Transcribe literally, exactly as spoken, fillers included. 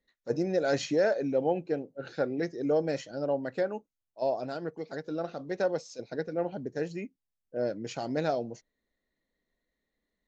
فدي من الاشياء اللي ممكن خليت اللي هو ماشي، انا لو مكانه اه انا هعمل كل الحاجات اللي انا حبيتها، بس الحاجات اللي انا ما حبيتهاش دي آه، مش هعملها او مش